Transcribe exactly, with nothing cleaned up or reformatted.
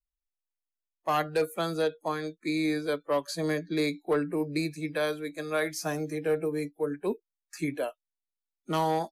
path difference at point P is approximately equal to d theta, as we can write sin theta to be equal to theta. Now